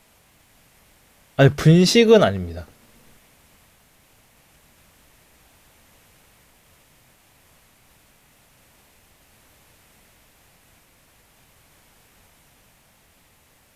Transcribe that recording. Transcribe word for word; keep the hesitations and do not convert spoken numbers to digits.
아니, 분식은 아닙니다.